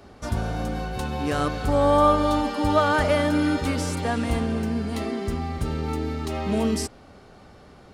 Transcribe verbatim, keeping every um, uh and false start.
Ja polkua entistä mennen mun